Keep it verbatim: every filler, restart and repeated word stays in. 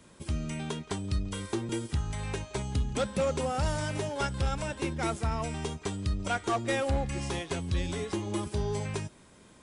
Todo ano uma cama de casal, pra qualquer um que seja feliz no amor.